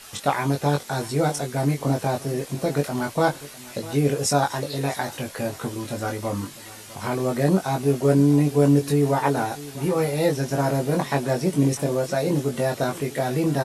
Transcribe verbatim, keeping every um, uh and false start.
مستعمتات أزيوات أقامي كنتات انتقت أماكوا الجير إساء العلاء أترك كبلو تزاربهم وحال وغن أبي غني غنتي وعلا بي او اي ززراربن حقازيت منستر وسائل قديات أفريقيا ليندا